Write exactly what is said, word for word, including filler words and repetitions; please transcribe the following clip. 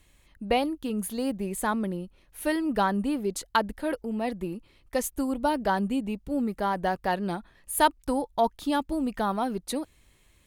ban ਕਿੰਗਸਲੇਅ ਦੇ ਸਾਹਮਣੇ film Gandhi ਵਿੱਚ ਅਧਖੜ੍ਹ ਉਮਰ ਦੇ ਕਸਤੂਰਬਾ ਗਾਂਧੀ ਦੀ ਭੂਮਿਕਾ ਅਦਾ ਕਰਨਾ ਸਭ ਤੋਂ ਔਖੀਆਂ ਭੂਮਿਕਾਵਾਂ ਵਿੱਚੋਂ